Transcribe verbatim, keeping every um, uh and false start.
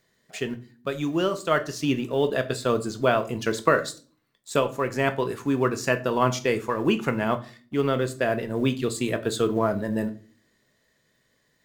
but you will start to see the old episodes as well interspersed. So, for example, if we were to set the launch day for a week from now, you'll notice that in a week you'll see episode one, and then